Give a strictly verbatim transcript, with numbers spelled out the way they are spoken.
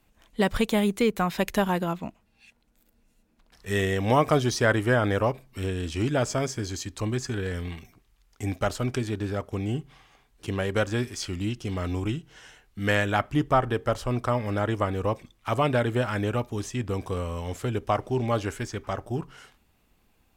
La précarité est un facteur aggravant. Et moi, quand je suis arrivé en Europe, j'ai eu la chance et je suis tombé sur une personne que j'ai déjà connue, qui m'a hébergé chez lui, qui m'a nourri. Mais la plupart des personnes, quand on arrive en Europe, avant d'arriver en Europe aussi, donc euh, on fait le parcours. Moi, je fais ce parcours.